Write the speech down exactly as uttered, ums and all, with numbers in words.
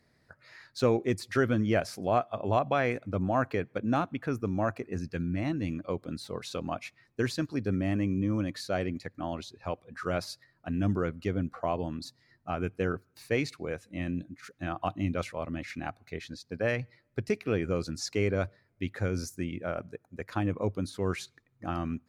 So it's driven, yes, a lot, a lot by the market, but not because the market is demanding open source so much. They're simply demanding new and exciting technologies to help address a number of given problems uh, that they're faced with in uh, industrial automation applications today, particularly those in SCADA, because the uh, the, the kind of open source um,